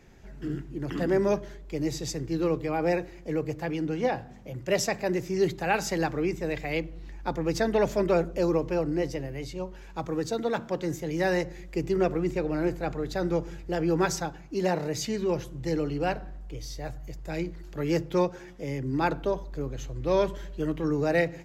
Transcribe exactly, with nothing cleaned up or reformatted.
Y nos tememos que en ese sentido lo que va a haber es lo que está viendo ya. Empresas que han decidido instalarse en la provincia de Jaén, aprovechando los fondos europeos Next Generation, aprovechando las potencialidades que tiene una provincia como la nuestra, aprovechando la biomasa y los residuos del olivar, que se está ahí, proyectos en Martos, creo que son dos, y en otros lugares